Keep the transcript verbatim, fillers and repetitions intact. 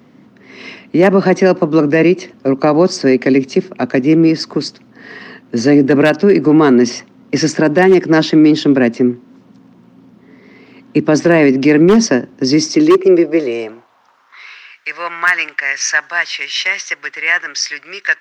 Я бы хотела поблагодарить руководство и коллектив Академии искусств за их доброту и гуманность и сострадание к нашим меньшим братьям. И поздравить Гермеса с десятилетним юбилеем. Его маленькое собачье счастье быть рядом с людьми,